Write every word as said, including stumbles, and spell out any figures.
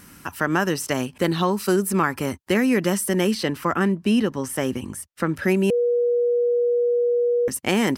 For Mother's Day, then Whole Foods Market. They're your destination for unbeatable savings. From premium and